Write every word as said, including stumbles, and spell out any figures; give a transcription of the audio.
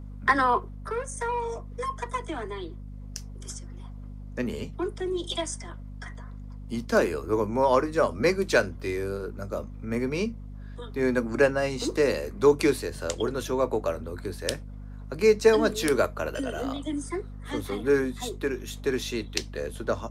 あの空想の方ではないですよね。何？本当にいらした方。いたよ。だからもうあれじゃん、めぐちゃんっていうなんかめぐみっていうなんか占いして同級生さ、俺の小学校からの同級生。あげちゃんは中学からだから。そうそうで知ってる知ってるしって言って、それで